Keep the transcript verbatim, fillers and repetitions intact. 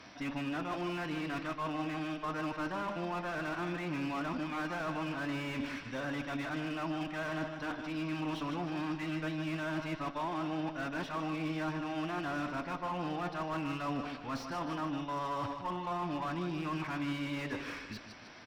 يأتكم نبأ الذين كفروا من قبل فذاقوا وبال أمرهم ولهم عذاب أليم ذلك بأنه كانت تأتيهم رسلهم بالبينات فقالوا أبشر يهدوننا فكفروا وتولوا واستغنى الله والله غني حميد.